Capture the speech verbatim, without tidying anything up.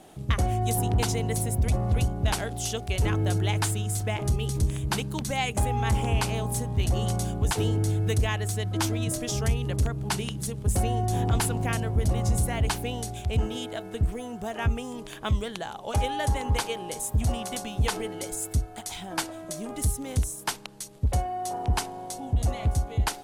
I, you see, in Genesis three three, the earth shook and out the Black Sea spat me. Nickel bags in my hand, L to the E was deemed the goddess of the trees, betraying the purple leaves. It was seen I'm some kind of religious addict fiend in need of the green, but I mean I'm realer or iller than the illest. You need to be a realist. You dismissed.